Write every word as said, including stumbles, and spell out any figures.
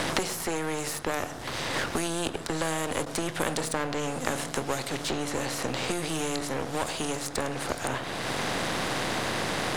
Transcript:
this series that we learn a deeper understanding of the work of Jesus and who he is and what he has done for us.